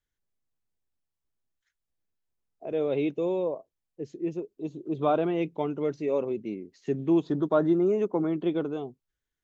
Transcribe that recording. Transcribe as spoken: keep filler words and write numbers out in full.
अरे वही तो। इस इस इस इस बारे में एक कंट्रोवर्सी और हुई थी। सिद्धू सिद्धू पाजी नहीं है जो कमेंट्री करते हैं,